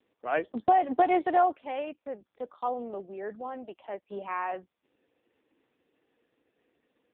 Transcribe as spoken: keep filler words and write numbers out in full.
right? But but is it okay to, to call him the weird one because he has